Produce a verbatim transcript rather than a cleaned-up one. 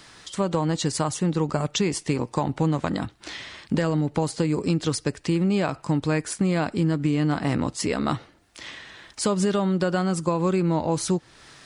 doneće sasvim drugačiji stil komponovanja. Dela mu postaju introspektivnija, kompleksnija i nabijena emocijama. S obzirom da danas govorimo o su